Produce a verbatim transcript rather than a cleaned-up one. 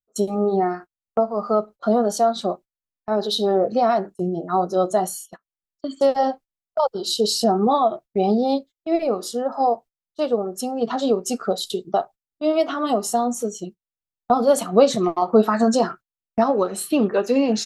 经历啊，包括和朋友的相处，还有就是恋爱的经历，然后我就在想，这些到底是什么原因？因为有时候这种经历它是有迹可循的，因为他们有相似性。然后我就在想，为什么会发生这样？然后我的性格究竟是